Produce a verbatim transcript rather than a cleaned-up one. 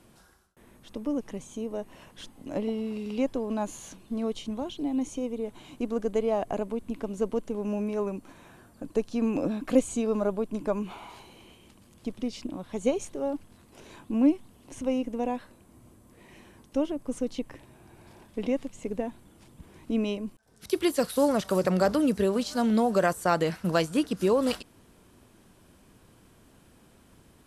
Чтобы было красиво. Лето у нас не очень важное на севере, и благодаря работникам, заботливым, умелым, таким красивым работникам тепличного хозяйства, мы в своих дворах тоже кусочек лета всегда имеем. В теплицах «Солнышко» в этом году непривычно много рассады. Гвоздики, пионы